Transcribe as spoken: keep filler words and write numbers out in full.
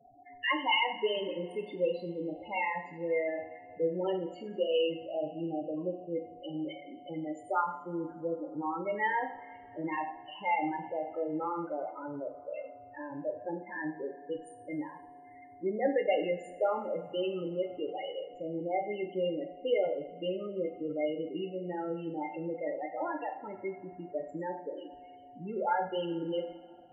I have been in situations in the past where the one to two days of, you know, the liquid and the, and the soft foods wasn't long enough, and I've had myself go longer on liquid, um, but sometimes it, it's enough. Remember that your stoma is being manipulated, so whenever you're getting a pill, it's being manipulated, even though, you know, I can look at it like, oh, I got zero point three C C, that's nothing. You are being manipulated.